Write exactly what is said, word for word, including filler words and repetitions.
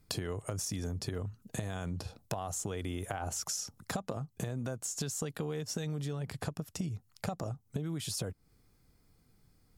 two of season two. And Boss Lady asks, cuppa. And that's just like a way of saying, would you like a cup of tea? Cuppa. Maybe we should start